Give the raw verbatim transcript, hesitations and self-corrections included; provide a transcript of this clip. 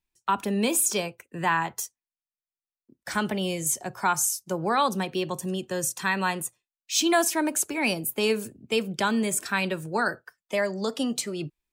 optimistic that companies across the world might be able to meet those timelines. She knows from experience. They've they've done this kind of work. They're looking to